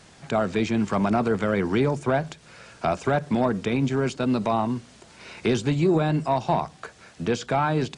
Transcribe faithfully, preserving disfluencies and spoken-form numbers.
our vision from another very real threat, a threat more dangerous than the bomb? Is the U N a hawk, disguised